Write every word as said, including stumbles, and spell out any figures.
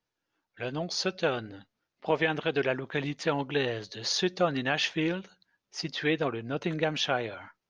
Le nom Sutton proviendrait de la localité anglaise de Sutton-in-Ashfield, située dans le Nottinghamshire.